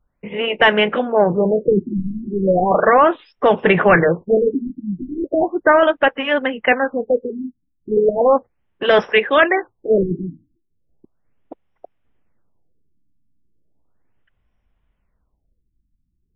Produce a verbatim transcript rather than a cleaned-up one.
Sí, también como viene con arroz con frijoles. Todos los platillos mexicanos siempre tienen ligados los frijoles. eh,